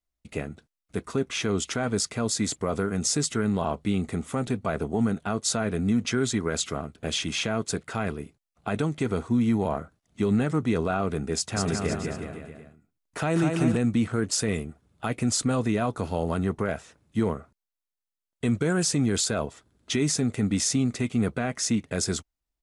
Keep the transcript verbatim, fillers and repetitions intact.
weekend. The clip shows Travis Kelce's brother and sister-in-law being confronted by the woman outside a New Jersey restaurant as she shouts at Kylie, "I don't give a who you are, you'll never be allowed in this town again." Kylie can then be heard saying, "I can smell the alcohol on your breath, you're embarrassing yourself." Jason can be seen taking a back seat as his